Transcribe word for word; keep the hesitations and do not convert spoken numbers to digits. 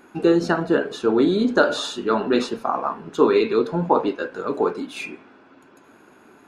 申根乡镇是唯一的使用瑞士法郎作为流通货币的德国地区。